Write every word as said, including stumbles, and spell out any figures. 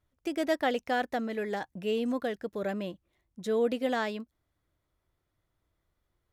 വ്യക്തിഗത കളിക്കാർ തമ്മിലുള്ള ഗെയിമുകൾക്ക് പുറമേ, ജോഡികളായും